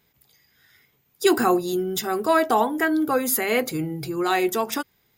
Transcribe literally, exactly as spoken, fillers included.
要求延長該黨根據社團條例作出